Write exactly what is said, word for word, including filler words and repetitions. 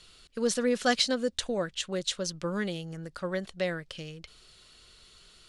It was the reflection of the torch which was burning in the Corinth barricade.